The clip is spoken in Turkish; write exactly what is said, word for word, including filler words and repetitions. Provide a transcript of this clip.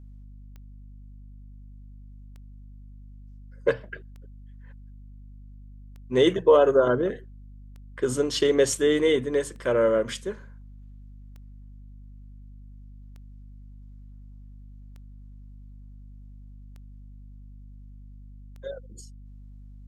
Neydi bu arada abi? Kızın şey mesleği neydi? Ne karar vermişti?